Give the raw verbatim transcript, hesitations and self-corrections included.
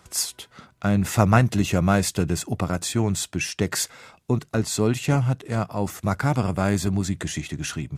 ein vermeintlicher Meister des Operationsbestecks, und als solcher hat er auf makabere Weise Musikgeschichte geschrieben.